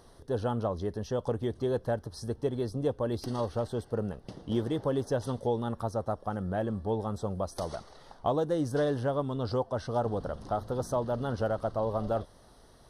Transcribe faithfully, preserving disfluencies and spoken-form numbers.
Жанжал жетінші қыркүйектегі тәртіпсіздіктер кезінде палестиналық жасөспірімнің еврей полициясының қолынан қаза тапқаны мәлім болған соң басталды. Алайда Израиль жағы мұны жоққа шығарып отырып, қақтығыс салдарынан жарақат алғандар